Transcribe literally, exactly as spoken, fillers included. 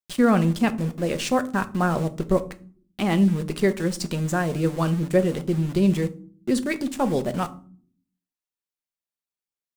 The Huron encampment lay a short half-mile up the brook, and, with the characteristic anxiety of one who dreaded a hidden danger, he was greatly troubled at not